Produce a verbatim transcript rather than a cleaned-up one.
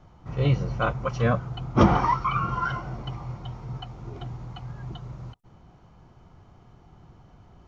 Jesus, fuck, watch out.